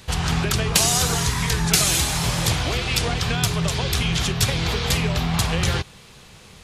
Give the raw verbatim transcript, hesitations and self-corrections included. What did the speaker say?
than they are right here tonight. Waiting right now for the Hokies to take the field. They are